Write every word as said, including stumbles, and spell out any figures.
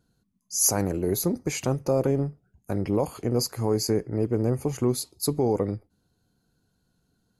Seine Lösung bestand darin, ein Loch in das Gehäuse neben dem Verschluss zu bohren.